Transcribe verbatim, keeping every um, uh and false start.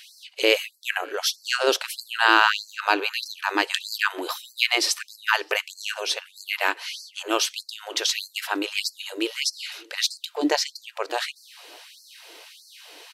Eh, bueno, los periodos que funciona Malvinas, la mayoría muy jóvenes, están mal preparados en era inhóspito, muchos de familias muy humildes, pero si tú cuentas en tu reportaje